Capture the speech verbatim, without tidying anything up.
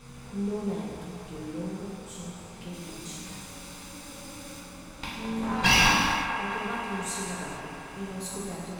non è tutto il loro ciò che lucida. Ho trovato un sillabario e ho scoperto